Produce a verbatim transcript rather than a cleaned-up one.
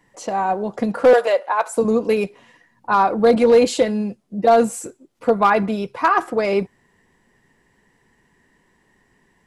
uh, will concur that absolutely uh, regulation does provide the pathway.